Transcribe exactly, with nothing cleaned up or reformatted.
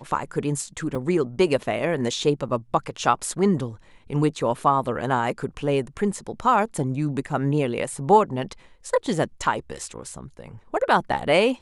if I could institute a real big affair in the shape of a bucket-shop swindle, in which your father and I could play the principal parts and you become merely a subordinate, such as a typist or something. What about that, eh?